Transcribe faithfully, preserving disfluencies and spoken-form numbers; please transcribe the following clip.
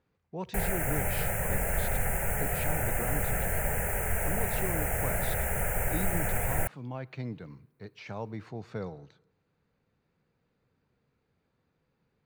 What is your wish, Queen Esther? It shall be granted you. And what's your request? Even to half of my kingdom it shall be fulfilled.